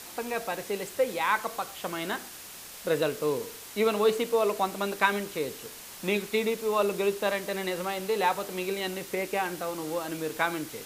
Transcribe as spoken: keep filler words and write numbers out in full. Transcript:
మొత్తంగా పరిశీలిస్తే ఏకపక్షమైన result. Even YCP వాళ్ళు కొంతమంది కామెంట్ చేయొచ్చు, నీకు టీడీపీ వాళ్ళు గెలుస్తారంటేనే నిజమైంది, లేకపోతే మిగిలిన అన్ని ఫేకే అంటావు నువ్వు అని మీరు కామెంట్ చేయొచ్చు.